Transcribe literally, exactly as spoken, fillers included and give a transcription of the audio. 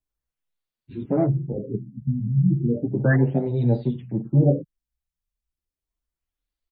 Justamente, porque você pega essa menina assim, tipo,